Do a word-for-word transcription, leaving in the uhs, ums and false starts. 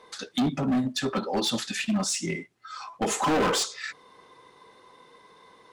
the implementer, but also of the financier. Of course,